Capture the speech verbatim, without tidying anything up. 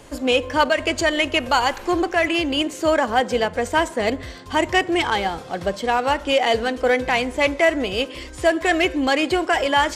में एक खबर के चलने के बाद कुंभकर्णी नींद सो रहा जिला प्रशासन हरकत में आया और बछरावा के एल वन क्वारंटाइन सेंटर में संक्रमित मरीजों का इलाज